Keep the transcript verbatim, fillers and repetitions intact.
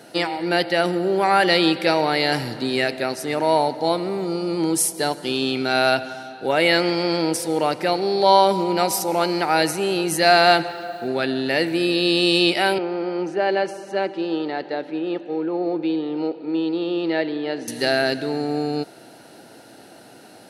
نعمته عليك ويهديك صراطا مستقيما وينصرك الله نصرا عزيزا هو الذي أنزل السكينة في قلوب المؤمنين ليزدادوا